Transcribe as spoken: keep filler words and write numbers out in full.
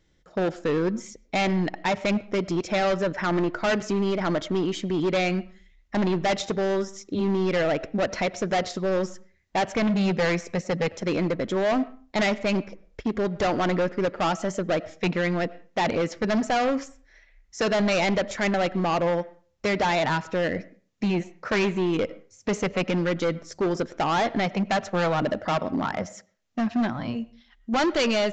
whole foods. And I think the details of how many carbs you need, how much meat you should be eating, how many vegetables you need, or like what types of vegetables, that's going to be very specific to the individual. And I think people don't want to go through the process of like figuring what that is for themselves. So then they end up trying to like model their diet after these crazy specific and rigid schools of thought. And I think that's where a lot of the problem lies. Definitely. One thing is,